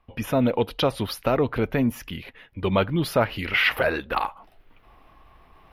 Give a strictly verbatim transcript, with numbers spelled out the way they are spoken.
opisane od czasów starokreteńskich do Magnusa Hirschfelda.